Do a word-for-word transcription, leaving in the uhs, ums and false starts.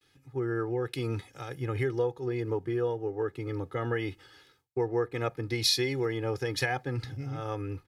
We're working, uh, you know, here locally in Mobile. We're working in Montgomery. We're working up in D C where, you know, things happen. Mm-hmm. Um,